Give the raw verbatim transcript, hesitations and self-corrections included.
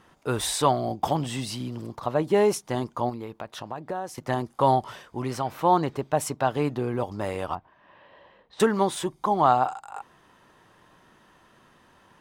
Euh, sans grandes usines où on travaillait. C'était un camp où il n'y avait pas de chambre à gaz. C'était un camp où les enfants n'étaient pas séparés de leur mère. Seulement ce camp a,